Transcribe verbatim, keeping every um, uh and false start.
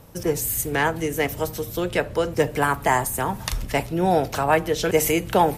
de ciment, des infrastructures, qu'il n'y a pas de plantation. Fait que nous, on travaille déjà d'essayer de comprendre